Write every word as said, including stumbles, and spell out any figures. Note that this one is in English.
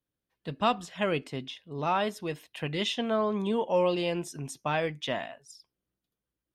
The pub's heritage lies with traditional New Orleans-inspired jazz.